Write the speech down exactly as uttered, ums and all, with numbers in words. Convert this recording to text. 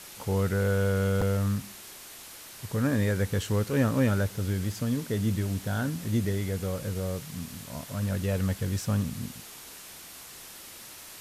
akkor, akkor nagyon érdekes volt, olyan, olyan lett az ő viszonyuk egy idő után, egy ideig ez a, ez a, a anya-gyermeke viszony